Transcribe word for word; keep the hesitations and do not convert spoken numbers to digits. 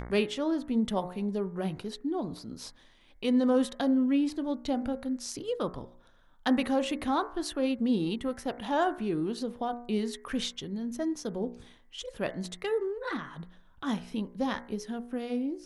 Rachel has been talking the rankest nonsense, in the most unreasonable temper conceivable, and because she can't persuade me to accept her views of what is Christian and sensible, she threatens to go mad. I think that is her phrase.